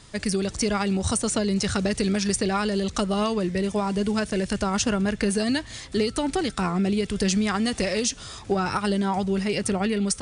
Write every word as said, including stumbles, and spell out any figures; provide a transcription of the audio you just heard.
مراكز الاقتراع المخصصة لانتخابات المجلس الأعلى للقضاء والبالغ عددها ثلاثة عشر مركزا لتنطلق عملية تجميع النتائج. وأعلن عضو الهيئة العليا المستقلة